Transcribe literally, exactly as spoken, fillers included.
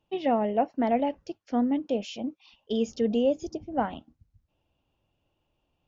The role of malolactic fermentation is to deacidify wine.